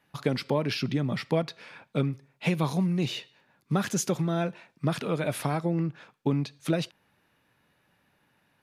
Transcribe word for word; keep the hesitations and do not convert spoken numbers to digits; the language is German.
auch gern Sport, ich studiere mal Sport. Ähm, hey, warum nicht? Macht es doch mal, macht eure Erfahrungen und vielleicht